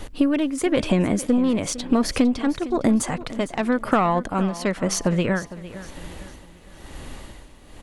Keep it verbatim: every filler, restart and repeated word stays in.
he would exhibit him as the meanest, most contemptible insect that ever crawled on the surface of the earth.